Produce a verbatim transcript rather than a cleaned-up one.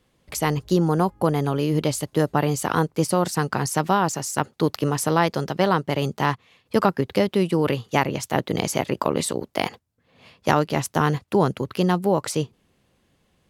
Kimmo Nokkonen oli yhdessä työparinsa Antti Sorsan kanssa Vaasassa tutkimassa laitonta velanperintää, joka kytkeytyy juuri järjestäytyneeseen rikollisuuteen. Ja oikeastaan tuon tutkinnan vuoksi